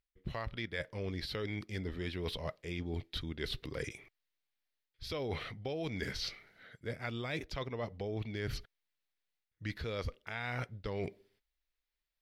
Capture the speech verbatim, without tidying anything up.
property that only certain individuals are able to display. So boldness. I like talking about boldness because I don't